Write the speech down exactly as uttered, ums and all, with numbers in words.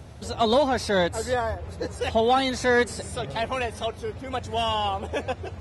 Aloha shirts, Hawaiian shirts. So California is so too, too much warm.